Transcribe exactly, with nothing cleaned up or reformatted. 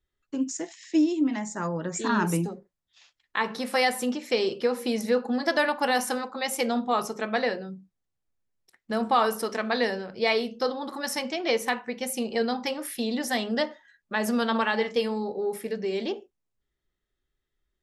tem que ser firme nessa hora, sabe? Isso. Aqui foi assim que, fei, que eu fiz, viu? Com muita dor no coração, eu comecei, não posso, tô trabalhando. Não posso, estou trabalhando. E aí todo mundo começou a entender, sabe? Porque assim, eu não tenho filhos ainda, mas o meu namorado, ele tem o, o filho dele.